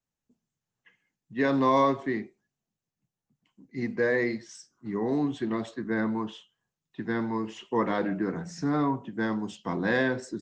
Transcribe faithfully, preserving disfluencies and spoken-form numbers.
Dia nove e dez e onze, nós tivemos, tivemos horário de oração, tivemos palestras,